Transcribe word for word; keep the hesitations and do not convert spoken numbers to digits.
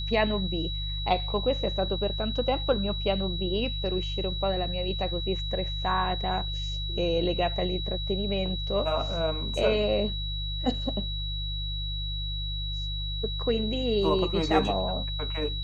Piano B. Ecco, questo è stato per tanto tempo il mio piano B per uscire un po' dalla mia vita così stressata e legata all'intrattenimento. Ah, ehm, sai, E quindi, tu proprio di agire, diciamo, perché